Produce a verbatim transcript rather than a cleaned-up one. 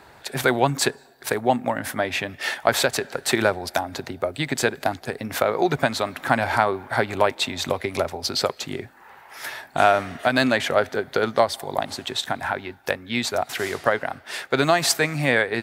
If they want it, if they want more information, I've set it at two levels down to debug. You could set it down to info. It all depends on kind of how, how you like to use logging levels. It's up to you. Um, and then later, I've, the, the last four lines are just kind of how you then use that through your program. But the nice thing here is